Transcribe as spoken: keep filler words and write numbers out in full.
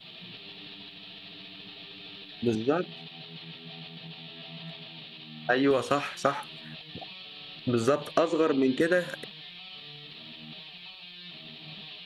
بالضبط. أيوه صح، صح. بالضبط، أصغر من كده